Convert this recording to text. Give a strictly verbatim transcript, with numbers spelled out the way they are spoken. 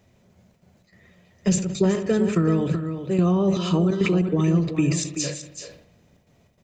As the flag unfurled, they all hollered like wild beasts.